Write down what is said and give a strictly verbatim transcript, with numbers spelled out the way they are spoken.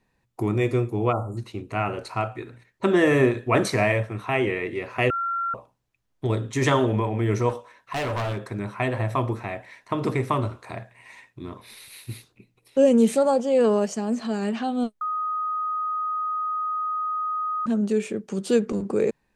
国内跟国外还是挺大的差别的。他们玩起来很嗨，也也嗨。我就像我们我们有时候嗨的话，可能嗨的还放不开，他们都可以放得很开。有没有？对你说到这个，我想起来他们他们就是不醉不归。